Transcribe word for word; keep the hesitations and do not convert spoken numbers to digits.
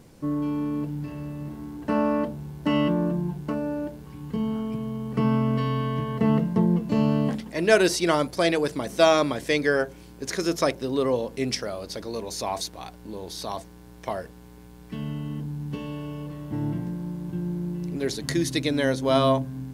And notice, you know, I'm playing it with my thumb, my finger. It's because it's like the little intro. It's like a little soft spot, a little soft part. And there's acoustic in there as well.